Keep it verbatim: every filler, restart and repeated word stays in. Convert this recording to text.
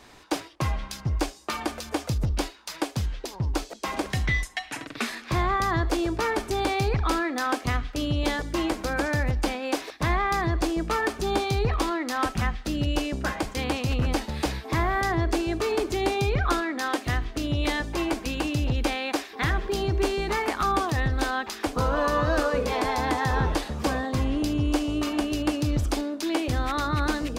Happy birthday, Arnaud Kathy, happy birthday. Happy birthday, Arnaud Kathy, birthday. Happy B-Day, Arnaud Kathy, happy B-Day. Happy B-Day, Arnaud, oh yeah. Feliz cumpleaños.